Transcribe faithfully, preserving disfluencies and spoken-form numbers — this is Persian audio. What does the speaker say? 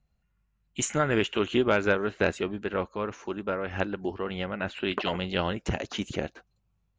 ایسنا نوشت ترکیه بر ضرورت دستیابی به راهکار فوری برای حل بحران یمن از سوی جامعه جهانی تاکید کرد.